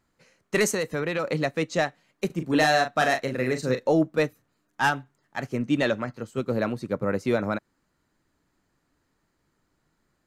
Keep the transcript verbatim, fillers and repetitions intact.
trece de febrero es la fecha estipulada para el regreso de Opeth a Argentina. Los maestros suecos de la música progresiva nos van a